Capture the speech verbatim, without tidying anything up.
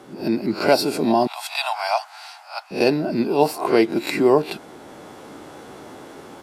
an impressive amount of dinnerware. Then an earthquake occurred.